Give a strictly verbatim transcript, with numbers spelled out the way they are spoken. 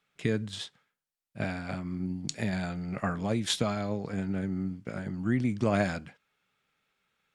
kids um, and our lifestyle, and I'm I'm really glad